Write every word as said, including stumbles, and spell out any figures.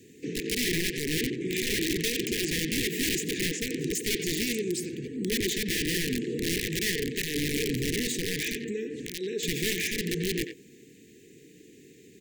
استراتيجية المستقبل ما نشبه الآن الأضرار بتاع الفيروس راحتنا على شغال حرب